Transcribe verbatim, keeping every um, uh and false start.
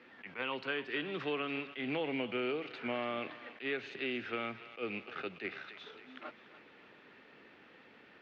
Ik ben altijd in voor een enorme beurt, maar eerst even een gedicht.